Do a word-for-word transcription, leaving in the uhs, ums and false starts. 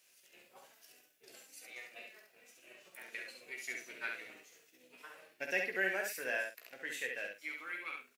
But thank you very much for that. I appreciate that. You're very welcome.